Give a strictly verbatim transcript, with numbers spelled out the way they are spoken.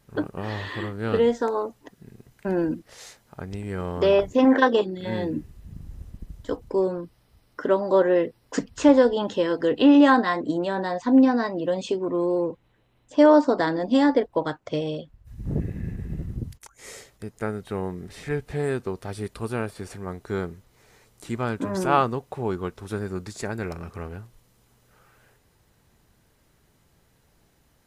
아, 아, 그러면, 그래서, 음, 내 아니면, 음, 생각에는 조금 그런 거를 구체적인 계획을 일 년 안, 이 년 안, 삼 년 안 이런 식으로 세워서 나는 해야 될 것 같아. 일단은 좀 실패해도 다시 도전할 수 있을 만큼 기반을 좀 음, 쌓아놓고 이걸 도전해도 늦지 않으려나, 그러면?